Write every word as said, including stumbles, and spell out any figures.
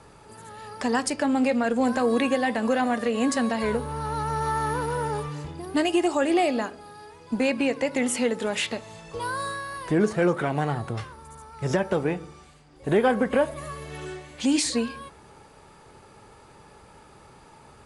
ಕಲಾ ಚಿಕ್ಕಮ್ಮಂಗೆ ಮರವು ಅಂತ ಊರಿಗೆಲ್ಲ ಡಂಗೂರ ಮಾಡಿದ್ರೆ ಏನ್ ಚಂದ ಹೇಳು. ನನಗಿದು ಹೊಳಿಲೇ ಇಲ್ಲ. ಬೇಬಿ ಅತ್ತೆ ತಿಳಿಸಿ ಹೇಳಿದ್ರು ಅಷ್ಟೇ. ತಿಳಿಸಿ ಹೇಳೋ ಕ್ರಮನ ಅದು ಎದ್ದಾಟವ್ರಿ ಎದೆಗಾಡ್ಬಿಟ್ರೆ ಪ್ಲೀಸ್ ರೀ.